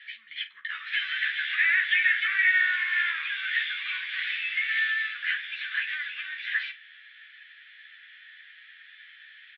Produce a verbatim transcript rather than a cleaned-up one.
ziemlich gut aus. Du kannst nicht weiterleben, ich verstehe.